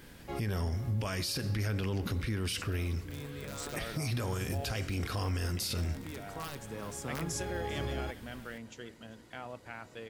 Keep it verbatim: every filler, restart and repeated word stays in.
you know, by sitting behind a little computer screen, you know, typing comments. And I consider amniotic membrane treatment allopathic